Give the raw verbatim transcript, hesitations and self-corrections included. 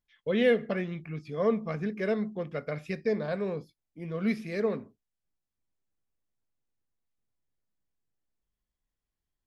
Oye, para inclusión, fácil que eran contratar siete enanos y no lo hicieron.